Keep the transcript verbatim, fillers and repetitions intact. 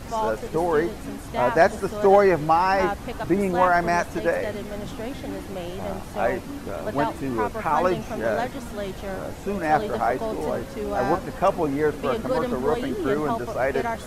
uh, story. Uh, that's the story of my uh, being where I'm at today. That administration is made, uh, and so I uh, went to uh, college from uh, the legislature, uh, soon after high school. I, to, uh, I worked a couple of years for a, a commercial roofing crew and decided